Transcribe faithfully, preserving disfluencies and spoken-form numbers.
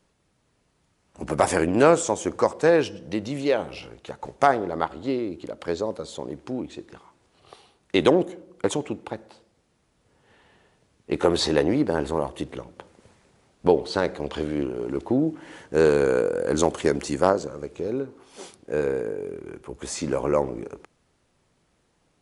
On ne peut pas faire une noce sans ce cortège des dix vierges qui accompagnent la mariée, qui la présentent à son époux, et cetera. Et donc, elles sont toutes prêtes. Et comme c'est la nuit, ben, elles ont leur petite lampe. Bon, cinq ont prévu le, le coup, euh, elles ont pris un petit vase avec elles, euh, pour que si leur langue